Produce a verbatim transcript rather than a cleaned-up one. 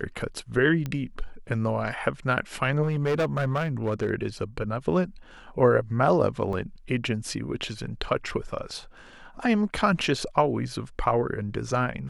It cuts very deep, and though I have not finally made up my mind whether it is a benevolent or a malevolent agency which is in touch with us, I am conscious always of power and design.